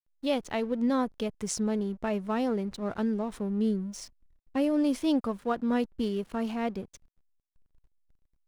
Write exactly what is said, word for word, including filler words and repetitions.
Yet I would not get this money by violent or unlawful means. I only think of what might be if I had it."